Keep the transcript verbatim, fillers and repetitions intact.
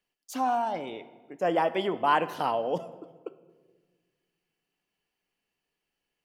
ใช่จะย้ายไปอยู่บ้านเขา